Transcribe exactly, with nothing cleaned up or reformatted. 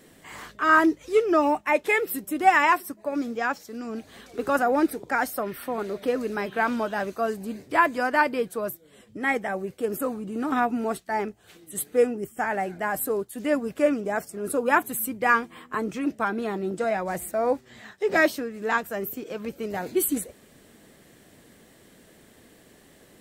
And you know, I came to today. I have to come in the afternoon because I want to catch some fun, okay, with my grandmother. Because the, that the other day it was night that we came, so we did not have much time to spend with her like that. So today we came in the afternoon, so we have to sit down and drink palmy and enjoy ourselves. You guys should relax and see everything that this is.